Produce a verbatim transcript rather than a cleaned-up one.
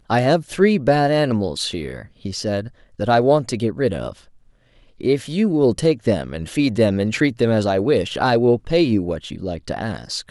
"I have three bad animals here," he said, "that I want to get rid of. If you will take them and feed them and treat them as I wish, I will pay you what you like to ask."